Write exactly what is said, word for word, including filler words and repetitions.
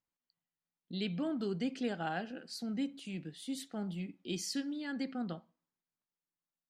Les bandeaux d'éclairage sont des tubes suspendus et semi-indépendants.